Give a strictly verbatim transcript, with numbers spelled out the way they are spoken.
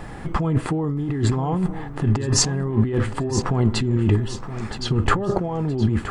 eight point four meters long, the dead center will be at four point two meters. So torque one will be